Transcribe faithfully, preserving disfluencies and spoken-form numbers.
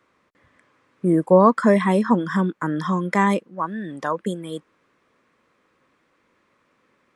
如果佢喺紅磡銀漢街搵唔到便利